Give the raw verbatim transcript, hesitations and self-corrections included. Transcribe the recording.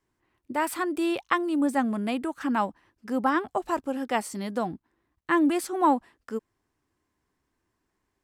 दासान्दि आंनि मोजां मोन्नाय दखानाव गोबां अफारफोर होगासिनो दं। आं बे समाव गो